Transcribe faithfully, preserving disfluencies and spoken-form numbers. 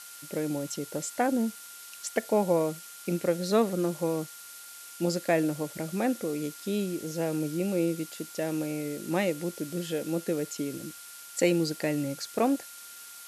про емоції та стани з такого імпровізованого музикального фрагменту, який, за моїми відчуттями, має бути дуже мотиваційним. Цей музикальний експромт